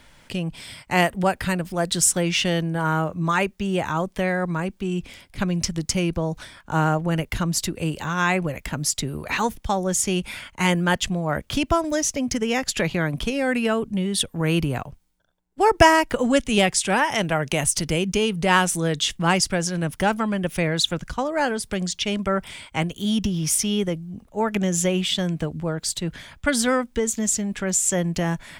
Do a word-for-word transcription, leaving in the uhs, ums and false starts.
looking at what kind of legislation uh, might be out there, might be coming to the table uh, when it comes to A I, when it comes to health policy, and much more. Keep on listening to The Extra here on K R D O News Radio. We're back with The Extra and our guest today, Dave Daslich, Vice President of Government Affairs for the Colorado Springs Chamber and E D C, the organization that works to preserve business interests and uh,